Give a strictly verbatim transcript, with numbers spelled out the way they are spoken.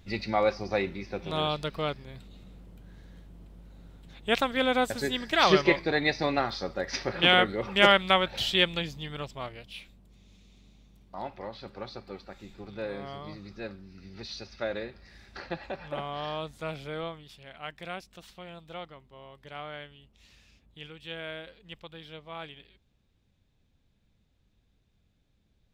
dzieci małe są zajebiste, to No, wiesz. dokładnie. Ja tam wiele razy znaczy, z nim grałem. Wszystkie, bo... które nie są nasze, tak swoją miałem, drogą. Miałem nawet przyjemność z nim rozmawiać. No, proszę, proszę, to już taki kurde, no. widzę wyższe sfery. No, zdarzyło mi się, a grać to swoją drogą, bo grałem i, i ludzie nie podejrzewali.